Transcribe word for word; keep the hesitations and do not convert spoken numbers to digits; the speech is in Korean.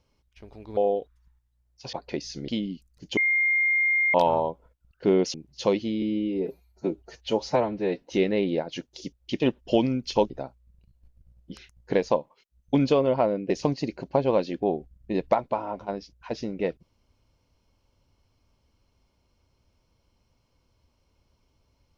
좀 궁금해. 어, 사실 막혀 있습니다. 이 그쪽 아, 어, 그 저희 그 그쪽 사람들의 디엔에이에 아주 깊이를 본 적이다. 이- 그래서 운전을 하는데 성질이 급하셔가지고 이제 빵빵 하시- 하시는 게